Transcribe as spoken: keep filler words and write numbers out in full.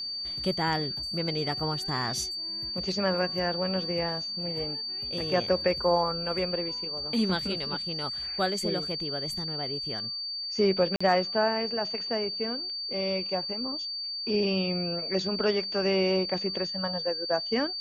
¿Qué tal? Bienvenida, ¿cómo estás? Muchísimas gracias, buenos días, muy bien. Aquí eh, a tope con Noviembre Visigodo. Imagino, imagino. ¿Cuál es sí. el objetivo de esta nueva edición? Sí, pues mira, esta es la sexta edición eh, que hacemos y es un proyecto de casi tres semanas de duración